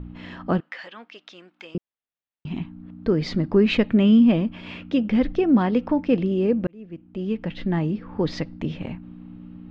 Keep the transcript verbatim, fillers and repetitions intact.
और घरों की कीमतें हैं, तो इसमें कोई शक नहीं है कि घर के मालिकों के लिए बड़ी वित्तीय कठिनाई हो सकती है।